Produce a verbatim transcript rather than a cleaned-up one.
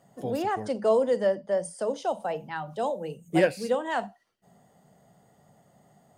full we support. have to go to the the social fight now, don't we? Like, yes. We don't have